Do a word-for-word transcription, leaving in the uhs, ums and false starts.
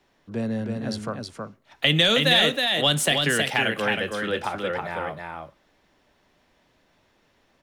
been in, been as, in a as a firm? I know, I that, know that one sector, one sector category, category that's really popular, popular right now, right now